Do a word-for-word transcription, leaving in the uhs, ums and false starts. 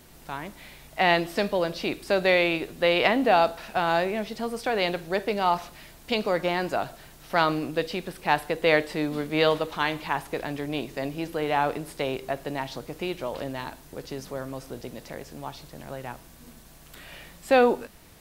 fine, and simple and cheap. So they, they end up, uh, you know, she tells the story, they end up ripping off pink organza from the cheapest casket there to reveal the pine casket underneath. And he's laid out in state at the National Cathedral in that, which is where most of the dignitaries in Washington are laid out. So